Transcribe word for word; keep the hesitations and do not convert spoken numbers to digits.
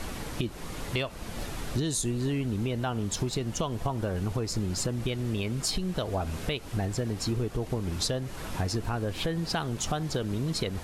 六，日时日运里面让你出现状况的人会是你身边年轻的晚辈，男生的机会多过女生，还是他的身上穿着明显